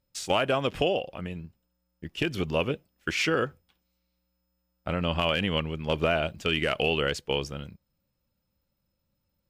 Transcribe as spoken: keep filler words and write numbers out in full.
slide down the pole. I mean, your kids would love it for sure. I don't know how anyone wouldn't love that until you got older, I suppose. Then